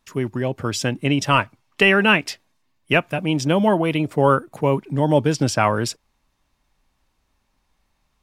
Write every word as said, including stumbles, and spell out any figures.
to a real person anytime, day or night. Yep, that means no more waiting for, quote, normal business hours.